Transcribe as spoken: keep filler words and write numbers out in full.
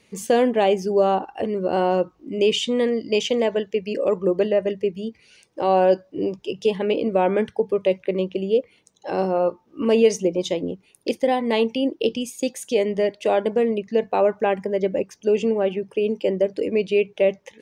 Concern rise हुआ national nation level पे भी और ग्लोबल लेवल पे भी uh, कि हमें इन्वायरमेंट को प्रोटेक्ट करने के लिए मेजर्स लेने चाहिए। इस तरह नाइनटीन एटी सिक्स के अंदर चॉर्नोबिल न्यूक्लियर पावर प्लांट के अंदर जब एक्सप्लोजन हुआ यूक्रेन के अंदर, तो इमीडिएट डेथ